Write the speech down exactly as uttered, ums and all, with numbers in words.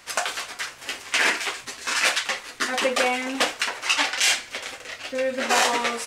up again through the bubbles.